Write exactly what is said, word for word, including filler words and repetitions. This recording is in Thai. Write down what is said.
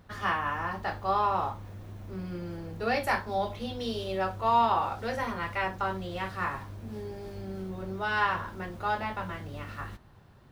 ค่ะแต่ก็อืมด้วยจากงบที่มีแล้วก็ด้วยสถานการณ์ตอนนี้อะค่ะอืมวุ้นว่ามันก็ได้ประมาณนี้อะค่ะ